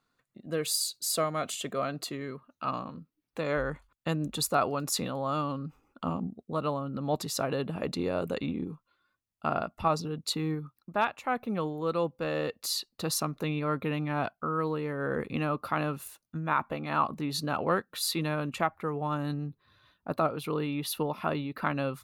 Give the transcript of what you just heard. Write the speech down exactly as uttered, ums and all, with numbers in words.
there's so much to go into um, there, and just that one scene alone, um, let alone the multi-sided idea that you uh, posited too. Backtracking a little bit to something you were getting at earlier, you know, kind of mapping out these networks, you know, in chapter one, I thought it was really useful how you kind of